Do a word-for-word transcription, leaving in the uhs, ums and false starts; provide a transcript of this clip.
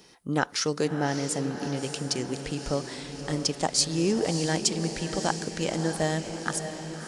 natural good manners, and you know they can deal with people. And if that's you and you like dealing with people, that could be another